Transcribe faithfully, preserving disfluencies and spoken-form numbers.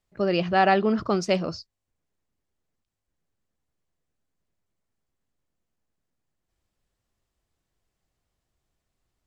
podrías dar algunos consejos.